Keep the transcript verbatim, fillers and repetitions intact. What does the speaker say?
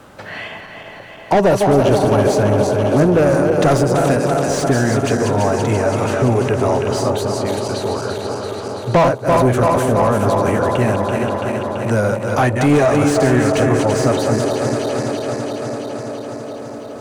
All that's really just a way of saying is that Linda doesn't fit the stereotypical idea of who would develop a substance use disorder. But, as we've heard before, and as we'll hear again, the idea of a stereotypical substance